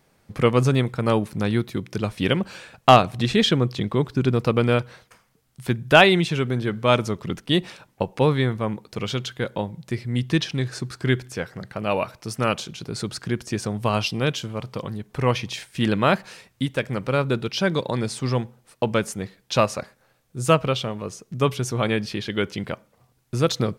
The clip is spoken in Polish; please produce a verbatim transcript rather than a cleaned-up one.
prowadzeniem kanałów na YouTube dla firm. A w dzisiejszym odcinku, który notabene wydaje mi się, że będzie bardzo krótki, opowiem wam troszeczkę o tych mitycznych subskrypcjach na kanałach. To znaczy, czy te subskrypcje są ważne, czy warto o nie prosić w filmach i tak naprawdę do czego one służą w obecnych czasach. Zapraszam was do przesłuchania dzisiejszego odcinka. Zacznę od